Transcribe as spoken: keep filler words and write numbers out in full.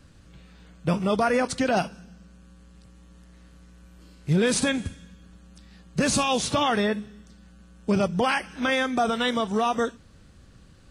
Don't nobody else get up. You listening? This all started with a black man by the name of Robert